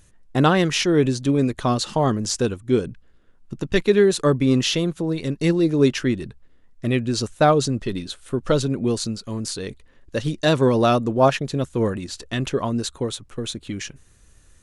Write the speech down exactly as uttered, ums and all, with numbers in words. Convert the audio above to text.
and I am sure it is doing the cause harm instead of good. But the picketers are being shamefully and illegally treated, and it is a thousand pities, for President Wilson's own sake, that he ever allowed the Washington authorities to enter on this course of persecution.